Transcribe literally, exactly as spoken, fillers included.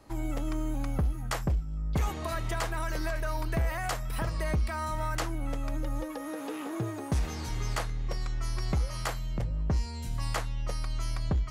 क्यों बाजा नाल लड़ाउंदे फिरदे कावां नूं